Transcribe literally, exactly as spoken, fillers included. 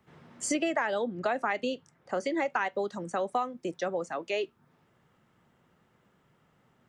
司機大佬唔該快啲，頭先喺大埔同秀坊跌咗部手機